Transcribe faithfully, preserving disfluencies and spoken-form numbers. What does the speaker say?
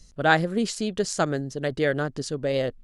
But I have received a summons, and I dare not disobey it.